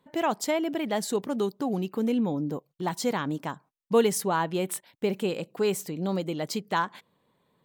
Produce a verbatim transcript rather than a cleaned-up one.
però celebre dal suo prodotto unico nel mondo, la ceramica. Bolesławiec, perché è questo il nome della città,